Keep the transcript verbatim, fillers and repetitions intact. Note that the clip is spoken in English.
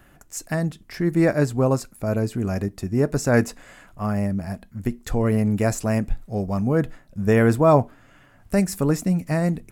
and trivia, as well as photos related to the episodes. I am at Victorian Gaslamp, all one word, there as well. Thanks for listening, and